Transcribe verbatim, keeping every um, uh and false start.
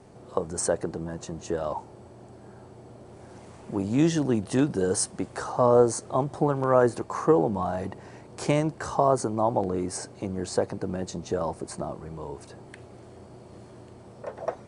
of the second dimension gel. We usually do this because unpolymerized acrylamide can cause anomalies in your second dimension gel if it's not removed.